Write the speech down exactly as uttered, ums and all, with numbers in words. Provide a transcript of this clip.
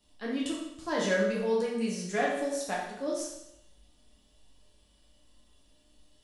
And you took pleasure in beholding these dreadful spectacles?